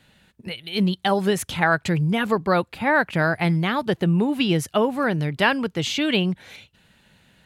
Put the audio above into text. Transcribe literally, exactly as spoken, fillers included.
in the Elvis character never broke character. And now that the movie is over and they're done with the shooting,